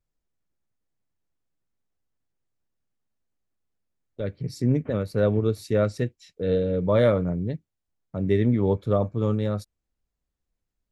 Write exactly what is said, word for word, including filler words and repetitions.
Ya kesinlikle mesela burada siyaset e, bayağı önemli. Hani dediğim gibi o Trump'ın örneği